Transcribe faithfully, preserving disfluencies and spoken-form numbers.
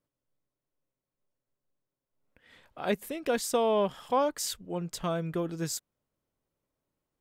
I think I saw Hawks one time go to this